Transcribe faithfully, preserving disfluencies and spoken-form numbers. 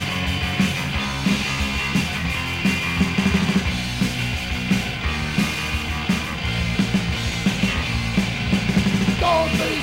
Don't be